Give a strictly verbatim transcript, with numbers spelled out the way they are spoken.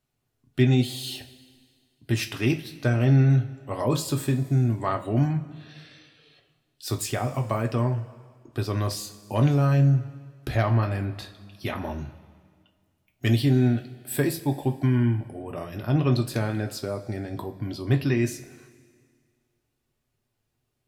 bin ich bestrebt darin, herauszufinden, warum Sozialarbeiter besonders online permanent jammern. Wenn ich in Facebook-Gruppen oder in anderen sozialen Netzwerken in den Gruppen so mitlese,